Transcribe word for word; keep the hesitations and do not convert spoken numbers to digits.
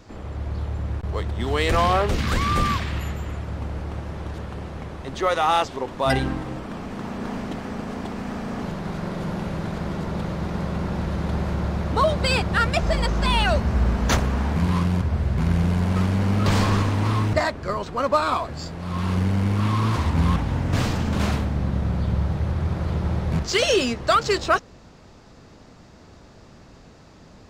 What, you ain't armed? Enjoy the hospital, buddy. Move it! I'm missing the sails! That girl's one of ours. Gee, don't you trust...